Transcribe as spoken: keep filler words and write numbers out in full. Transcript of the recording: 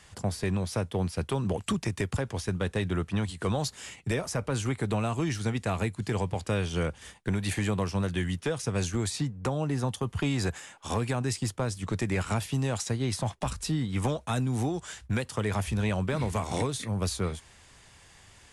Français, non, ça tourne, ça tourne. Bon, tout était prêt pour cette bataille de l'opinion qui commence. Et d'ailleurs, ça va pas se jouer que dans la rue. Je vous invite à réécouter le reportage que nous diffusions dans le journal de huit heures. Ça va se jouer aussi dans les entreprises. Regardez ce qui se passe du côté des raffineurs. Ça y est, ils sont repartis. Ils vont à nouveau mettre les raffineries en berne. On va, re, on va se...